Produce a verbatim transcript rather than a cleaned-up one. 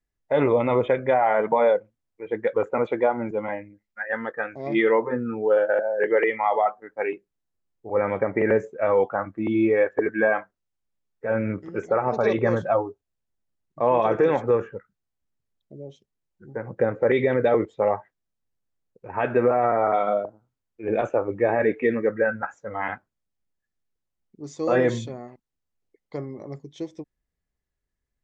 حلو. انا بشجع البايرن. بشجع، بس انا بشجع من زمان، من ايام ما كان اه. في روبن وريبيري مع بعض في الفريق، ولما كان في ليس او كان في فيليب لام. كان مم، الصراحه فريق جامد ألفين وتلتاشر. قوي. اه، ألفين وتلتاشر. ألفين وحداشر. خلاص. مم. كان كان فريق جامد قوي بصراحه. لحد بقى للاسف جه هاري كين وجاب لنا النحس معاه. بس هو مش، طيب. كان انا كنت شفت